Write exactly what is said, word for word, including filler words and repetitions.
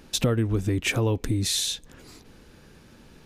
started with a cello piece